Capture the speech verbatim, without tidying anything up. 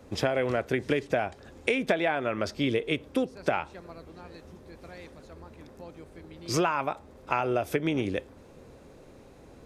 Lanciare una tripletta e italiana al maschile e tutta slava al femminile.